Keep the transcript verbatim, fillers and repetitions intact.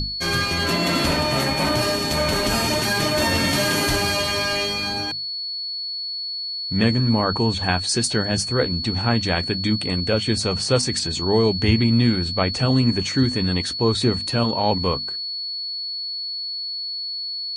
Meghan Markle's half-sister has threatened to hijack the Duke and Duchess of Sussex's royal baby news by telling the truth in an explosive tell-all book.